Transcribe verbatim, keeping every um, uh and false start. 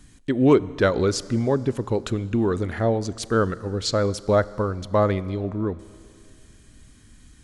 It would, doubtless, be more difficult to endure than Howell's experiment over Silas Blackburn's body in the old room.